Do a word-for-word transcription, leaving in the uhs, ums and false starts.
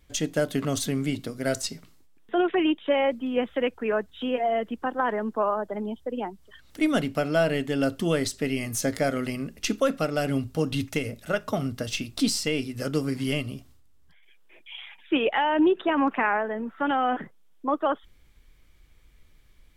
accettato il nostro invito, grazie. Sono felice di essere qui oggi e di parlare un po' delle mie esperienze. Prima di parlare della tua esperienza, Caroline, ci puoi parlare un po' di te? Raccontaci, chi sei, da dove vieni? Sì, uh, mi chiamo Caroline, sono molto